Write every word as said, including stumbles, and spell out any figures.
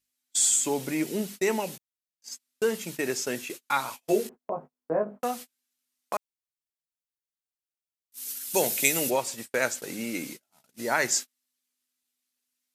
sobre um tema bastante interessante, a roupa certa. Bom, quem não gosta de festa, e aliás,